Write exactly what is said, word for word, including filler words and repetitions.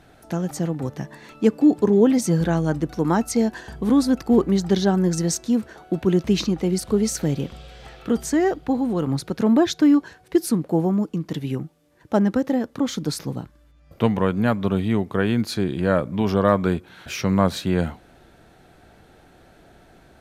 стала ця робота? Яку роль зіграла дипломатія в розвитку міждержавних зв'язків у політичній та військовій сфері? Про це поговоримо з Петром Бештою в підсумковому інтерв'ю. Пане Петре, прошу до слова. Доброго дня, дорогі українці. Я дуже радий, що в нас є